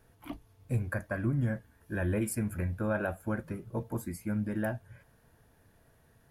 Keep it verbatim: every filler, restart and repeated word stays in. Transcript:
En Cataluña, la ley se enfrentó a la fuerte oposición de la